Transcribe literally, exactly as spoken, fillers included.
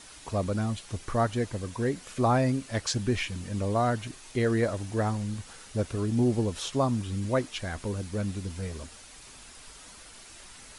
Club announced the project of a great flying exhibition in a large area of ground that the removal of slums in Whitechapel had rendered available.